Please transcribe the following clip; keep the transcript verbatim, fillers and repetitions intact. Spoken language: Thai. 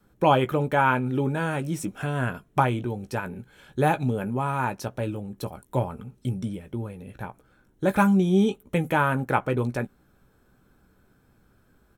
ปล่อยโครงการลูน่ายี่สิบห้าไปดวงจันทร์และเหมือนว่าจะไปลงจอดก่อนอินเดียด้วยนะครับและครั้งนี้เป็นการกลับไปดวงจันทร์